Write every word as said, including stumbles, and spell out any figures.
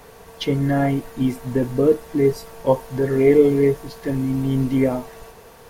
Chennai is the birthplace of the railway system in India.